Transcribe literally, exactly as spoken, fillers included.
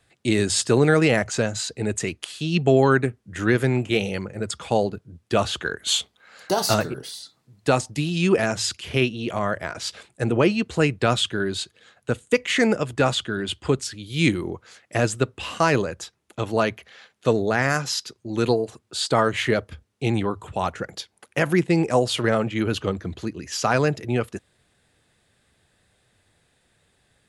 is still in early access, and it's a keyboard-driven game, and it's called Duskers. Duskers. Uh, Dus, D U S K E R S. And the way you play Duskers, the fiction of Duskers puts you as the pilot of like the last little starship in your quadrant. Everything else around you has gone completely silent, and you have to